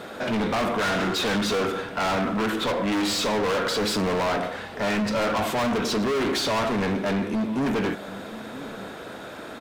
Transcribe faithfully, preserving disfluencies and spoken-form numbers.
happening above ground in terms of um, rooftop use, solar access and the like. And uh, I find that it's a really exciting and, and innovative